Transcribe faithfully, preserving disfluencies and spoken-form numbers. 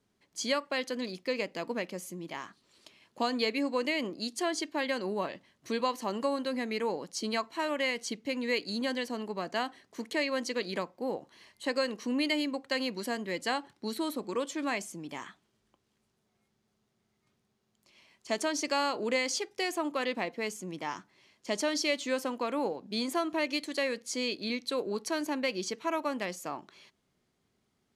지역 발전을 이끌겠다고 밝혔습니다. 권 예비 후보는 이천십팔 년 오월 불법 선거운동 혐의로 징역 팔 월에 집행유예 이 년을 선고받아 국회의원직을 잃었고 최근 국민의힘 복당이 무산되자 무소속으로 출마했습니다. 제천시가 올해 십 대 성과를 발표했습니다. 제천시의 주요 성과로 민선 팔 기 투자 유치 일조 오천삼백이십팔억 원 달성,